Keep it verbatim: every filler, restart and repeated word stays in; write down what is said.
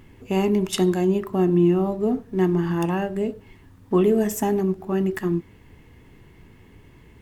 yaani mchanganyiko wa mihogo na maharage, huliwa sana mkoani Kamboni.